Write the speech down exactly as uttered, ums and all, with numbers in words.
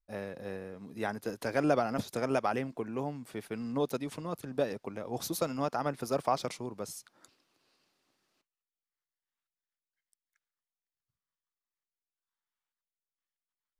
آه، آه، يعني ت- تغلب على نفسه، تغلب عليهم كلهم في في النقطة دي وفي النقط الباقية كلها، وخصوصا ان هو اتعمل في ظرف عشر شهور بس.